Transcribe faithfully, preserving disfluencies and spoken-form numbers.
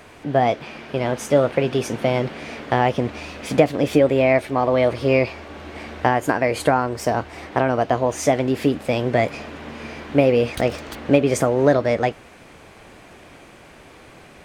but, you know, it's still a pretty decent fan. Uh, I can definitely feel the air from all the way over here. Uh, it's not very strong, so I don't know about the whole seventy feet thing, but maybe, like, maybe just a little bit, like,